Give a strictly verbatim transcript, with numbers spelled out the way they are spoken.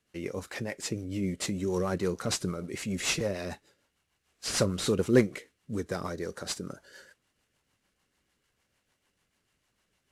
of connecting you to your ideal customer if you share some sort of link with that ideal customer.